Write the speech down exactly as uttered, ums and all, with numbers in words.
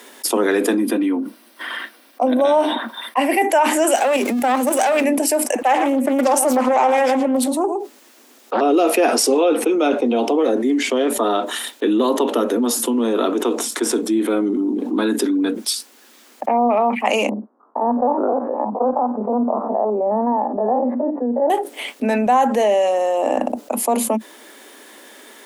اتفرج عليه تاني تاني يوم. الله، على فكره انت محظوظ قوي، انت محظوظ قوي ان انت شفت. انت عارف ان الفيلم ده اصلا محروق عليا قبل ما اشوفه. اه لا فيها اصل الفيلم كان يعتبر قديم شويه، فاللقطه بتاعت ايما ستون وهي رقبتها بتتكسر دي فاهم مالت النت. اه اه حقيقه انا اتفرجت على الفيلم متاخر قوي، يعني انا بدات الفيلم من بعد فار فروم